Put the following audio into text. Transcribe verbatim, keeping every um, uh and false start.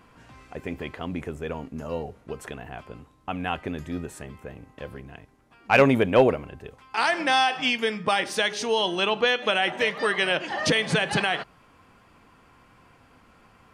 I think they come because they don't know what's gonna happen. I'm not gonna do the same thing every night. I don't even know what I'm gonna do. I'm not even bisexual a little bit, but I think we're gonna change that tonight.